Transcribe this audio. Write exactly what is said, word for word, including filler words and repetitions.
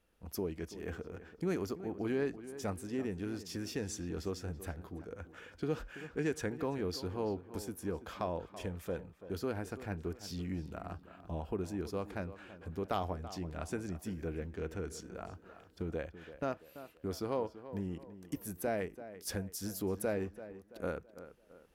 做一个结合。因为我说我我觉得讲直接一点，就是其实现实有时候是很残酷的，就说而且成功有时候不是只有靠天分，有时候还是要看很多机运啊，哦，或者是有时候要看很多大环境啊，甚至你自己的人格特质啊，对不对？那有时候你一直在很执着在呃